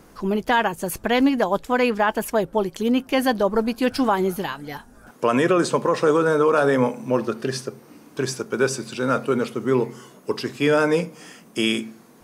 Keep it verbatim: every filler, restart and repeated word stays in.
humanitaraca spremnih da otvore i vrata svoje poliklinike za dobrobit i očuvanje zdravlja. Planirali smo prošle godine da uradimo možda trista, trista pedeset žena, to je nešto bilo očekivani i